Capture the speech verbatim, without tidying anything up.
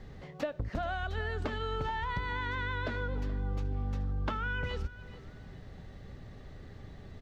The colors of